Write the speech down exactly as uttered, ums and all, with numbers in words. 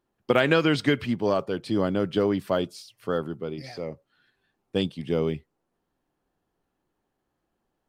But I know there's good people out there too. I know Joey fights for everybody. Yeah. So thank you, Joey.